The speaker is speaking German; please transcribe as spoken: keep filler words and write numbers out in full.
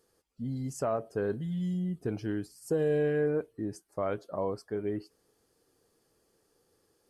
Die Satellitenschüssel ist falsch ausgerichtet.